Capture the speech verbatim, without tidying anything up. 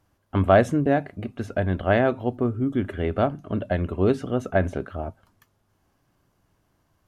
Am Weißenberg gibt es eine Dreiergruppe Hügelgräber und ein größeres Einzelgrab.